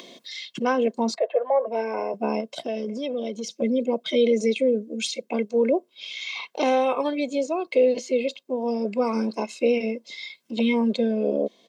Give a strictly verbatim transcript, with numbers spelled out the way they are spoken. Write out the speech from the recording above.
Là, je pense que tout le monde va va être, heu, libre et disponible après les études ou je sais pas, le boulot, heu, en lui disant que c'est juste pour, heu, boire un café, rien de